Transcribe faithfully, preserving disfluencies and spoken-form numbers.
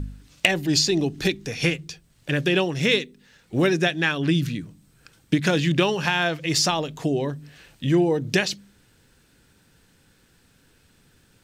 every single pick to hit. And if they don't hit, where does that now leave you? Because you don't have a solid core. You're desperate.